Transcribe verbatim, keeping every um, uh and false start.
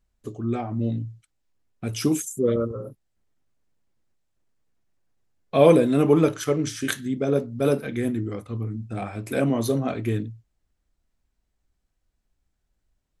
كلها عموما هتشوف. اه لان انا بقول لك شرم الشيخ دي بلد بلد اجانب، يعتبر انت هتلاقي معظمها اجانب.